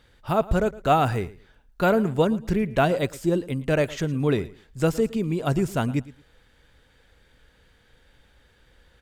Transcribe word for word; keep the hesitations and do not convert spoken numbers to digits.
हा फरक का आहे कारण वन थ्री डायॲक्सियल इंटरॅक्शन मुळे जसे की मी आधी सांगित